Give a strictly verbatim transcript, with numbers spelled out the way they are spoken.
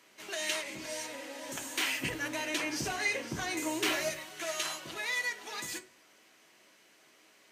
And I got it inside, I ain't gon' let it go.